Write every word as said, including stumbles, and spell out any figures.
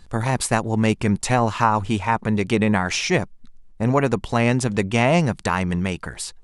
Perhaps that will make him tell how he happened to get in our ship, and what are the plans of the gang of diamond makers.